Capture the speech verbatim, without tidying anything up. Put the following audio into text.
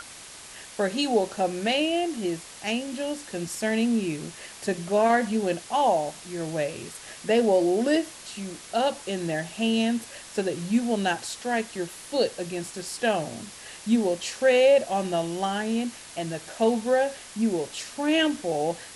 For he will command his angels concerning you to guard you in all your ways. They will lift you up in their hands so that you will not strike your foot against a stone. You will tread on the lion and the cobra. You will trample